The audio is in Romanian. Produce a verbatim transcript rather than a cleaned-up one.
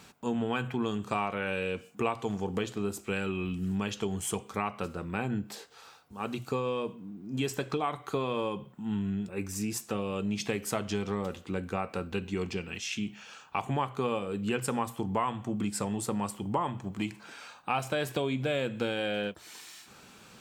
în momentul în care Platon vorbește despre el, numește un Socrate dement. Adică este clar că există niște exagerări legate de Diogene și acum că el se masturba în public sau nu se masturba în public, asta este o idee de